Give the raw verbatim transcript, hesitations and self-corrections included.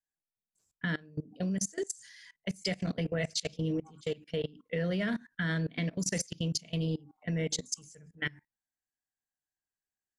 um, illnesses, it's definitely worth checking in with your G P earlier, um, and also sticking to any emergency sort of map